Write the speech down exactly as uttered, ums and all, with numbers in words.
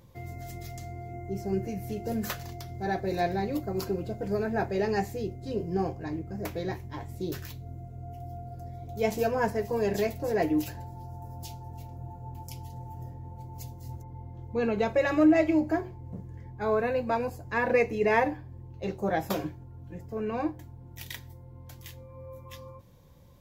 Y son tilcitos para pelar la yuca, porque muchas personas la pelan así. No, la yuca se pela así. Y así vamos a hacer con el resto de la yuca. Bueno, ya pelamos la yuca. Ahora les vamos a retirar el corazón. Esto no.